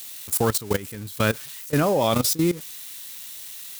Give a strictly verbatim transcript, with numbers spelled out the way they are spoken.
Force Awakens, but in all honesty,